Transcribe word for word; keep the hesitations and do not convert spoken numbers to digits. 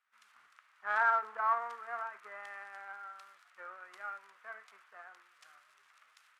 And down will I get to a young Turkish stand.